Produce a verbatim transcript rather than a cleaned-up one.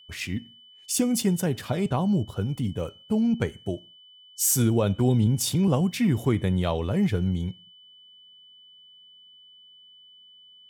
时，镶嵌在柴达木盆地的东北部，四万多名勤劳智慧的鸟兰人民。